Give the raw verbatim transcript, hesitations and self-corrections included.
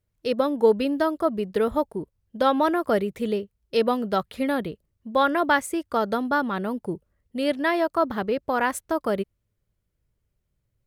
ଏବଂ ଗୋବିନ୍ଦଙ୍କ ବିଦ୍ରୋହକୁ ଦମନ କରିଥିଲେ ଏବଂ ଦକ୍ଷିଣରେ ବନବାସୀ କଦମ୍ବାମାନଙ୍କୁ ନିର୍ଣ୍ଣାୟକ ଭାବେ ପରାସ୍ତ କରି